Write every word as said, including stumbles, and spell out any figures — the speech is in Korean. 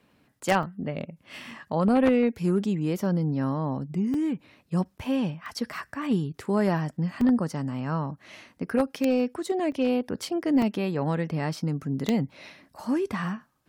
네. 언어를 배우기 위해서는요, 늘 옆에 아주 가까이 두어야 하는 거잖아요. 근데 그렇게 꾸준하게 또 친근하게 영어를 대하시는 분들은 거의 다